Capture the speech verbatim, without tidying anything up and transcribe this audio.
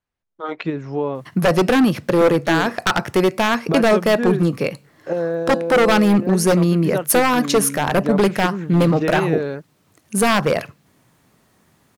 Ok, je vois. Ve vybraných prioritách a aktivitách i velké podniky. Podporovaným územím je celá Česká republika mimo Prahu. Závěr.